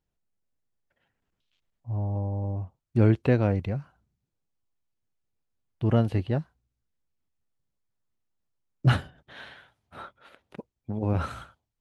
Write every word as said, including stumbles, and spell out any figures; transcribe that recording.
어, 열대 과일이야? 노란색이야? 뭐야?